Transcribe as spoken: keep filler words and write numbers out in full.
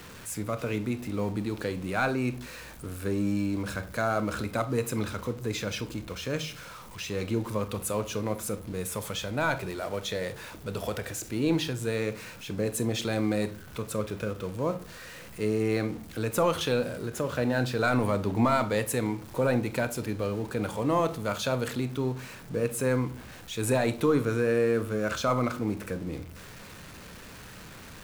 סביבת הריבית היא לא בדיוק האידיאלית, והיא מחכה, מחליטה בעצם לחכות כדי שהשוק יתאושש, או שיגיעו כבר תוצאות שונות קצת בסוף השנה, כדי להראות שבדוחות הכספיים שזה, שבעצם יש להם תוצאות יותר טובות. לצורך, של, לצורך העניין שלנו והדוגמה, בעצם כל האינדיקציות התבררו כנכונות, ועכשיו החליטו בעצם שזה העיתוי, וזה, ועכשיו אנחנו מתקדמים.